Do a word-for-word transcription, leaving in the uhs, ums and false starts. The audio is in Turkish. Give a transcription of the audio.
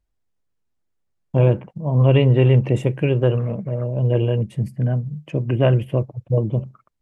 Evet, onları inceleyeyim. Teşekkür ederim e, önerilerin için Sinem. Çok güzel bir sohbet oldu.